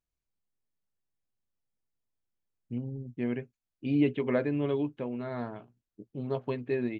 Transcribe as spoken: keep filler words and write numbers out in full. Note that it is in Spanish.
Mm, chévere. Y el chocolate no le gusta una, una fuente de,